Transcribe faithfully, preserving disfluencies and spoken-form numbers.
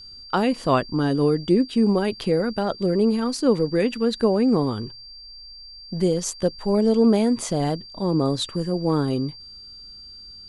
"I thought, my Lord Duke, you might care about learning how Silverbridge was going on." This the poor little man said, almost with a whine.